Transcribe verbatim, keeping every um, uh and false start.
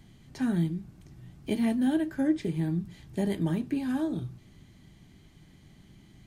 time, it had not occurred to him that it might be hollow.